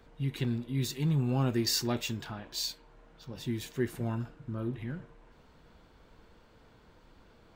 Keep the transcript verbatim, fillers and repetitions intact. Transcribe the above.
You can use any one of these selection types. So let's use freeform mode here.